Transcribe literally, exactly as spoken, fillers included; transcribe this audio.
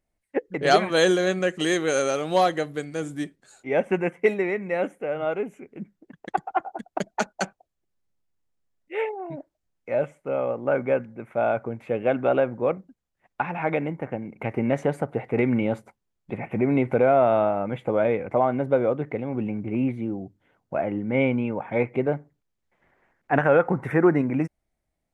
يا الدنيا عم ايه اللي منك ليه بقى؟ انا معجب بالناس دي. يا اسطى ده تقل مني يا اسطى، يا نهار اسود. يا اسطى والله بجد، فكنت شغال بقى لايف جارد. احلى حاجه ان انت كان كانت الناس يا اسطى بتحترمني يا اسطى، بتحترمني بطريقه مش طبيعيه. طبعا الناس بقى بيقعدوا يتكلموا بالانجليزي و... والماني وحاجات كده. انا خلي بالك كنت فيرود انجليزي